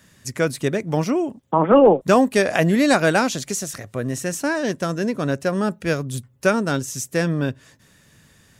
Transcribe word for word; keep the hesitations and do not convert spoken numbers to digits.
syndicats du Québec. Bonjour. Bonjour. Donc, euh, annuler la relâche, est-ce que ça ne serait pas nécessaire, étant donné qu'on a tellement perdu de temps dans le système